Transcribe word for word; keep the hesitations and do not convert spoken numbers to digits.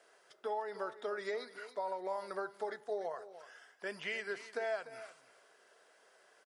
Story in verse thirty-eight, follow along to verse forty-four. Then Jesus said,